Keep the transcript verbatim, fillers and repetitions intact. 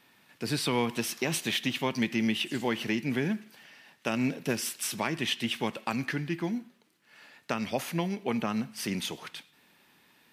Das ist so das erste Stichwort, mit dem ich über euch reden will. Dann das zweite Stichwort Ankündigung, dann Hoffnung und dann Sehnsucht.